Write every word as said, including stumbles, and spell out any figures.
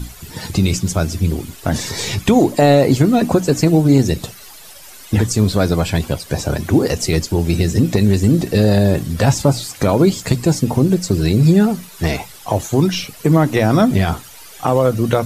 Die nächsten zwanzig Minuten. Danke. Du, äh, ich will mal kurz erzählen, wo wir hier sind. Ja. Beziehungsweise wahrscheinlich wäre es besser, wenn du erzählst, wo wir hier sind, denn wir sind äh, das, was, glaube ich, kriegt das ein Kunde zu sehen hier? Nee. Auf Wunsch immer gerne. Ja. Aber du darfst